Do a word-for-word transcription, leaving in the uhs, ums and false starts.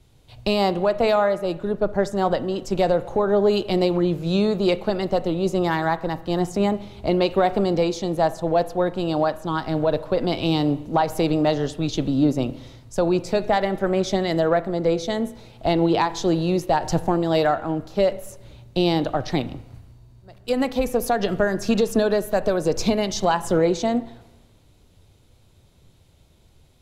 And what they are is a group of personnel that meet together quarterly, and they review the equipment that they're using in Iraq and Afghanistan and make recommendations as to what's working and what's not, and what equipment and life-saving measures we should be using. So we took that information and their recommendations, and we actually used that to formulate our own kits and our training. In the case of Sergeant Burns, he just noticed that there was a ten inch laceration